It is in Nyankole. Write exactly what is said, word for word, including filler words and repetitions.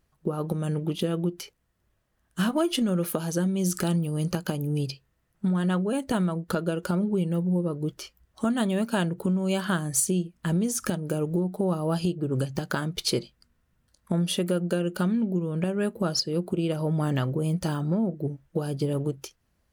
gwaguma nigugira guti ahabw'eki norufahaza amaizi kandi nyowe ntakanywire. Omwana gwetama gukagarukamu gwine obwoba guti hona nyowe kandi kunuya ahansi amaizi kandi garuga oko waawe ahaiguru gatakampikire. Omushega gugarukamu niguronda rwekwaso y'okuriiraho omwana gw'entaama ogu gwagira guti